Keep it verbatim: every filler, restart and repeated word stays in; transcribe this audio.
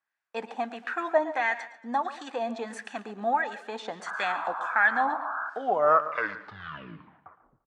It can be proven that no heat engines can be more efficient than Locarno or A D.